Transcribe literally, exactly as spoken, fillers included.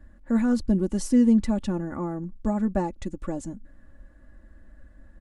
Her husband, with a soothing touch on her arm, brought her back to the present.